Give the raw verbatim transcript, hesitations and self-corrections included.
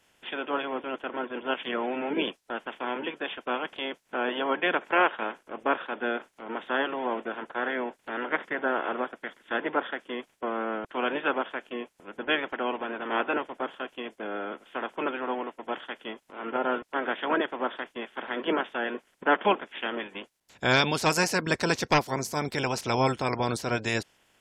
چې د دواړو هېوادونو ترمنځ امضا شي یو عمومي تفاهم لیک دی چې په هغه کې یوه ډېره پراخه برخه د مسایلو او د همکاریو نغښتې ده. البته په اقتصادي برخه کې، په ټولنیزه برخه کې، د بېلګې په ډول باندې د معدنو په برخه کې، د سړکونو د جوړولو په برخه کې، همداراز پانګه اچونې په برخه کې، فرهنګي مسایل، دا ټول پکې شامل دي. موسی ځای صاحب، له کله چې په افغانستان کې له وسله والو طالبانو سره د